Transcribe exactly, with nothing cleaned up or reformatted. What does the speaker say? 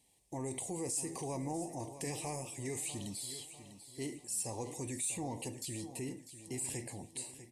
On le trouve assez couramment en terrariophilie, et sa reproduction en captivité est fréquente.